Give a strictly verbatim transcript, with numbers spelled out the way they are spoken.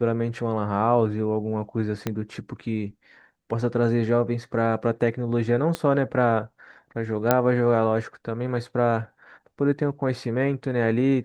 futuramente uma lan house ou alguma coisa assim do tipo que possa trazer jovens para para tecnologia, não só, né, para para jogar, vai jogar lógico também, mas para poder ter um conhecimento, né, ali,